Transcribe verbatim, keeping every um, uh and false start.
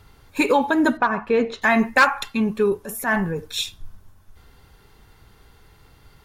He opened the package and tucked into a sandwich.